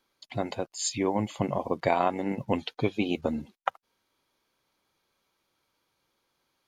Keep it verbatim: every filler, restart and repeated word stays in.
Transplantation von Organen und Geweben.